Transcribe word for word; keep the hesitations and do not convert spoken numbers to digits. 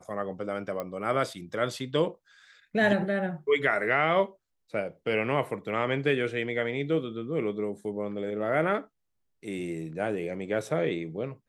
zona completamente abandonada, sin tránsito. Claro, claro. Muy cargado, ¿sabes? Pero no, afortunadamente yo seguí mi caminito, tú, tú, tú, el otro fue por donde le dio la gana y ya llegué a mi casa y bueno,